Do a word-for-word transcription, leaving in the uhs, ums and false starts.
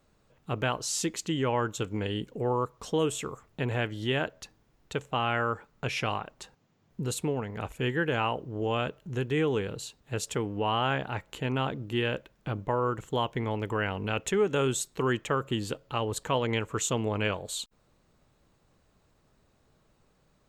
about sixty yards of me or closer and have yet to fire a shot. This morning, I figured out what the deal is as to why I cannot get a bird flopping on the ground. Now, two of those three turkeys, I was calling in for someone else.